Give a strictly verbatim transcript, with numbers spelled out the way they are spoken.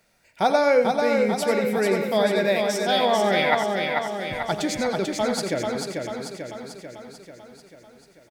Hello, Hello B twenty-three five N X, how are you? I just know the postcode.